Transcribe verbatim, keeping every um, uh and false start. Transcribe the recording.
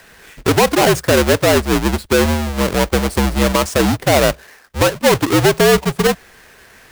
Eu vou atrás, cara, eu vou atrás, velho. Eu espero uma, uma promoçãozinha massa aí, cara. Mas, pronto, eu vou até conferir